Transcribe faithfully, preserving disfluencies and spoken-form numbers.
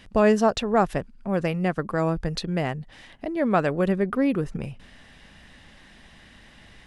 Boys ought to rough it, or they never grow up into men, and your mother would have agreed with me.